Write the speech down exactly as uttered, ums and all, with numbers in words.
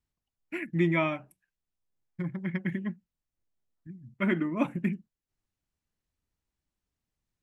nghi ngờ. Ừ, đúng rồi.